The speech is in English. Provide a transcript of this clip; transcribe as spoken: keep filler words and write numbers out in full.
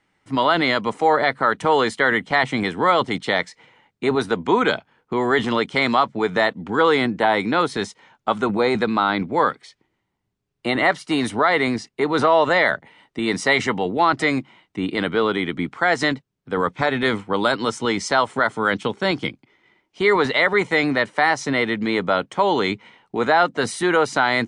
Millennia before Eckhart Tolle started cashing his royalty checks, it was the Buddha who originally came up with that brilliant diagnosis of the way the mind works. In Epstein's writings, it was all there: the insatiable wanting, the inability to be present, the repetitive, relentlessly self-referential thinking. Here was everything that fascinated me about Tolle without the pseudoscience